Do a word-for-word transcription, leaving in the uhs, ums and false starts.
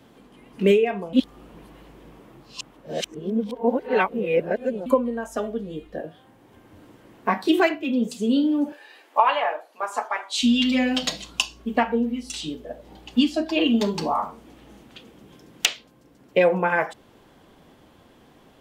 meia mancha. E vou retirar com ele. Combinação bonita. Aqui vai um tênisinho, olha, uma sapatilha e tá bem vestida. Isso aqui é lindo, ó. É uma